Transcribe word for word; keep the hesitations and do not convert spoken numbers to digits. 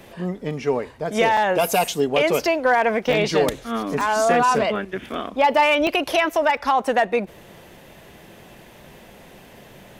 enjoy. That's yes. it. That's actually what's instant gratification. Enjoy. Oh, it's I love it. Wonderful. Yeah, Diane, you can cancel that call to that big